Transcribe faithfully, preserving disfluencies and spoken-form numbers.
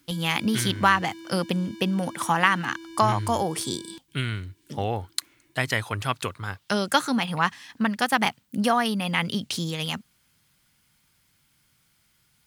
อย่างเงี้ยนี่คิดว่าแบบเออเป็นเป็นโหมดคอลัมน์อ่ะก็ก็โอเคอืมโอ้ได้ใจคนชอบจดมากเออก็คือหมายถึงว่ามันก็จะแบบย่อยในนั้นอีกทีอะไรเงี้ย